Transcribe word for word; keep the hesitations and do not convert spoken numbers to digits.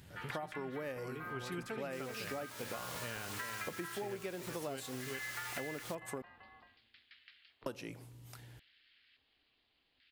proper way well, she was to play or strike the gong. And, and but before we get into the lesson, I want to talk for a